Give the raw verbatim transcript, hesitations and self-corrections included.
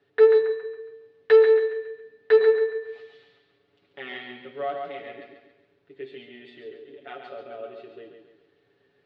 And the right hand, because you use your, your outside melodies, you lead